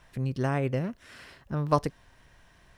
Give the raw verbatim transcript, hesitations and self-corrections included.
niet leiden. En wat ik